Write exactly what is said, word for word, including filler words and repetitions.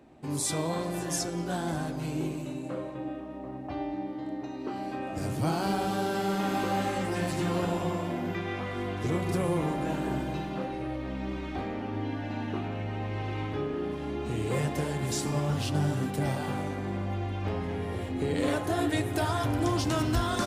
무서운 쓰나미 Давай найдем друг друга, и это несложно, да, и это ведь так нужно нам.